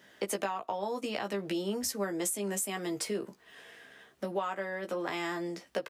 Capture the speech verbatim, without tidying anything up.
It's about all the other beings who are missing the salmon too. The water, the land, the